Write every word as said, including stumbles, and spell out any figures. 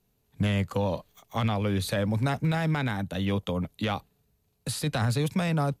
niinku analyysejä, mutta nä, näin mä näen tämän jutun. Ja sitähän se just meinaa, että